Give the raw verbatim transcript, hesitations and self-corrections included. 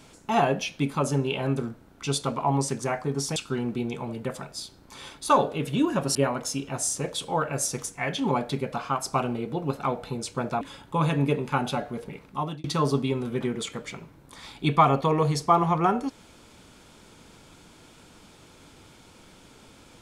Edge, because in the end they're just almost exactly the same, screen being the only difference. So if you have a Galaxy S six or S six Edge and would like to get the hotspot enabled without paying Sprint, go ahead and get in contact with me. All the details will be in the video description. Y para todos los hispanos hablantes,